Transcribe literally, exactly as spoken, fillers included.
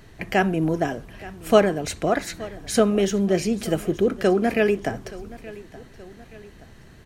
Canvi modal. Fora dels ports, són més un desig de futur que una realitat.